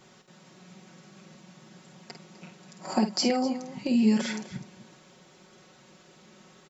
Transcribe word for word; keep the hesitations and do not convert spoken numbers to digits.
хотел йир